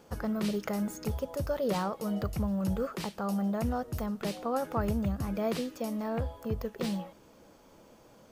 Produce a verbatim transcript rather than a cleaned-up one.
akan memberikan sedikit tutorial untuk mengunduh atau mendownload template PowerPoint yang ada di channel YouTube ini.